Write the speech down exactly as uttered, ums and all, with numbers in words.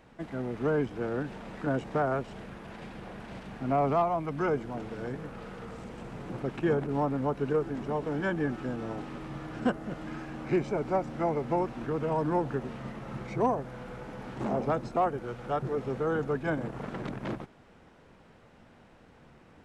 I was raised there, Grants Pass, and I was out on the bridge one day with a kid wondering what to do with himself, and an Indian came along. He said, let's build a boat and go down road trip. Sure. Well, that started it. That was the very beginning.